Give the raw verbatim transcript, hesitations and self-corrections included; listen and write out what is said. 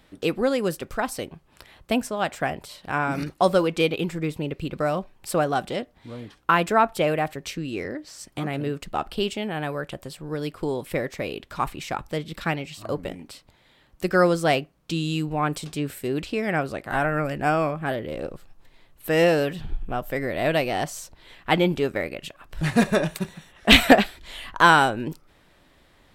It really was depressing. Thanks a lot, Trent. Um, although it did introduce me to Peterborough, so I loved it. Right. I dropped out after two years, and okay. I moved to Bobcaygeon, and I worked at this really cool fair trade coffee shop that kind of just oh, opened. Man. The girl was like, do you want to do food here? And I was like, I don't really know how to do food. I'll figure it out, I guess. I didn't do a very good job. um,